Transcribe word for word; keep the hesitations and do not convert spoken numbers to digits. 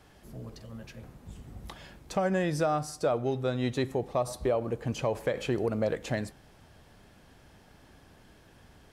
for telemetry. Tony's asked, uh, will the new G four Plus be able to control factory automatic transmission?